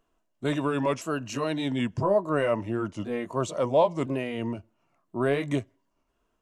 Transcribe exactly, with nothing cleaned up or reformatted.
Thank you very much for joining the program here today. Of course, I love the name Rig